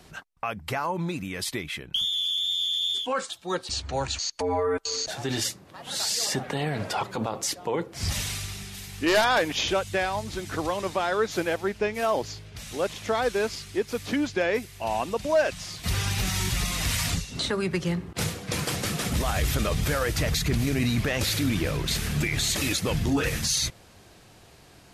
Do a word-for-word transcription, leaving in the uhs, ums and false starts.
a Gow Media station. Sports, sports, sports, sports. So they just sit there and talk about sports? Yeah, and shutdowns and coronavirus and everything else. Let's try this. It's a Tuesday on the Blitz. Shall we begin? Live from the Veritex Community Bank Studios, this is the Blitz.